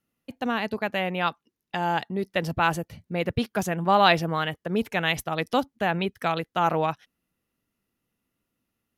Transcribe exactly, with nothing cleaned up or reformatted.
väittämään etukäteen, ja ää, nytten sä pääset meitä pikkasen valaisemaan, että mitkä näistä oli totta ja mitkä oli tarua.